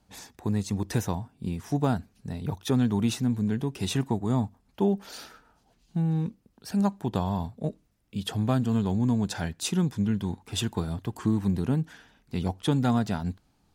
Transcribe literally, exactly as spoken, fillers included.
보내지 못해서 이 후반 네, 역전을 노리시는 분들도 계실 거고요. 또 음, 생각보다 어, 이 전반전을 너무너무 잘 치른 분들도 계실 거예요. 또 그분들은 이제 역전당하지 않,